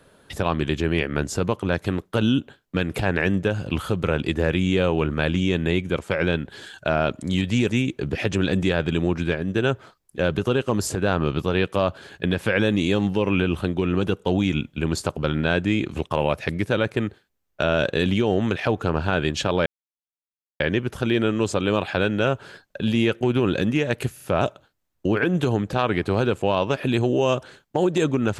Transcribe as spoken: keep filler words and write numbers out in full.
احترامي لجميع من سبق، لكن قل من كان عنده الخبرة الإدارية والمالية أنه يقدر فعلا يدير بحجم الأندية هذه اللي موجودة عندنا بطريقة مستدامة، بطريقة أنه فعلا ينظر لل خلينا نقول المدى الطويل لمستقبل النادي في القرارات حقتها. لكن اليوم الحوكمة هذه إن شاء الله يعني بتخلينا نوصل لمرحلة أن اللي يقودون الأندية أكفاء وعندهم تارجت وهدف واضح، اللي هو ما ودي أقول